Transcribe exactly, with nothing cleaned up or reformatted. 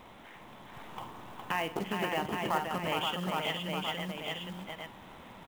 I, this is about the proclamation.